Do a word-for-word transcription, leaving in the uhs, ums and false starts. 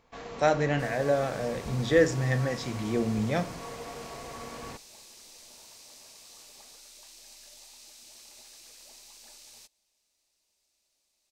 قادرا على إنجاز مهماته اليومية